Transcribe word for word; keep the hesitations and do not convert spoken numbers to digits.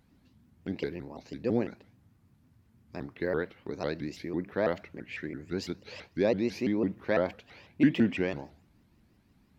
getting what they're doing. I'm Garrett with I D C Woodcraft. Make sure you visit the I D C Woodcraft YouTube channel.